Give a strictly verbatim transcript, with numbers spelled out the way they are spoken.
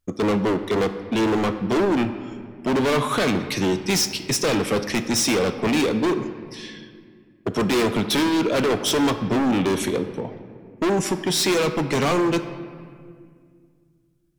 av boken att Lino Makboul borde vara självkritisk istället för att kritisera kollegor. Och på D N-kultur är det också Makboul det är fel på. Hon fokuserar på grandet